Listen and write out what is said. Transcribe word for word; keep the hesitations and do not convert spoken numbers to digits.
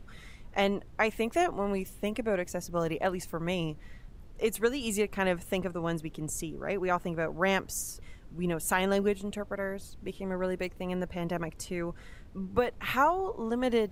And I think that when we think about accessibility, at least for me, it's really easy to kind of think of the ones we can see, right? We all think about ramps. We know sign language interpreters became a really big thing in the pandemic too. But how limited